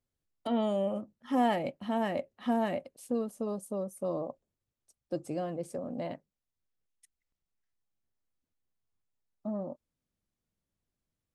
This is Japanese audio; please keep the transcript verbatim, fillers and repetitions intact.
うん、はい、はい、はい。そうそうそうそう。ちょっと違うんでしょうね。うん。